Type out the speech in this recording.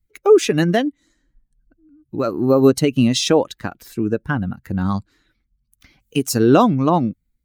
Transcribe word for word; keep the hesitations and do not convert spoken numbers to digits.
Ocean, and then... Well, well, we're taking a shortcut through the Panama Canal. It's a long, long...